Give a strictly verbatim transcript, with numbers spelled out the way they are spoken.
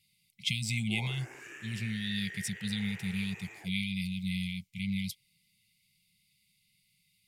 Chelsea ju nemá, možno, ale keď sa pozrieme na ten Real, tak Real je hlavne pre mňa